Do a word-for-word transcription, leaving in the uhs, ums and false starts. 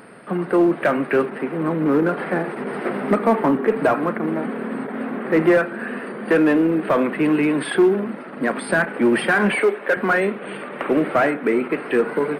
Ông tu trầm trượt thì cái ngôn ngữ nó khác, nó có phần kích động ở trong đó, thấy chưa? Cho nên phần thiên liêng xuống nhập xác dù sáng suốt cách mấy cũng phải bị cái trượt của cái